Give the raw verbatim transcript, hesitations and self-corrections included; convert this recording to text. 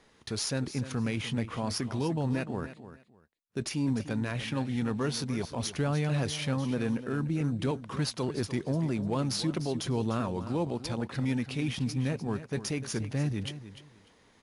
to send information across a global network. The team at the National University of Australia has shown that an erbium-doped crystal is the only one suitable to allow a global telecommunications network that takes advantage